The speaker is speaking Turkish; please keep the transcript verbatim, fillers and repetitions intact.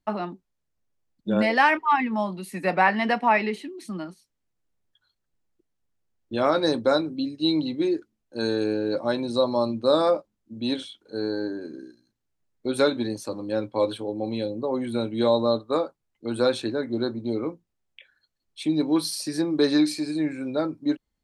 Allah'ım. Yani Neler malum oldu size? Benle de paylaşır mısınız? yani ben bildiğin gibi e, aynı zamanda bir e, özel bir insanım. Yani padişah olmamın yanında. O yüzden rüyalarda özel şeyler görebiliyorum. Şimdi bu sizin beceriksizliğiniz yüzünden bir